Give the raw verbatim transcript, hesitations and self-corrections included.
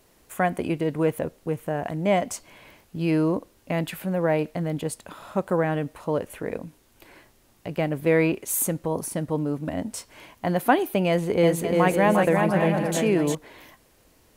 front that you did with a, with a, a knit, you enter from the right and then just hook around and pull it through. Again, a very simple, simple movement. And the funny thing is, is, is my grandmother in nineteen ninety-two